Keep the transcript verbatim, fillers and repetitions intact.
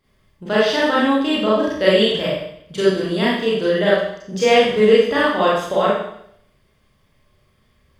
वर्षा वनों के बहुत करीब है, जो दुनिया के दुर्लभ जैव विविधता हॉटस्पॉट